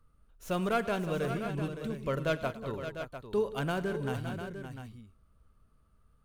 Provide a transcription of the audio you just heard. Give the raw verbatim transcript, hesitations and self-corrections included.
सम्राटांवरही मृत्यू पडदा टाकतो, तो अनादर नाही.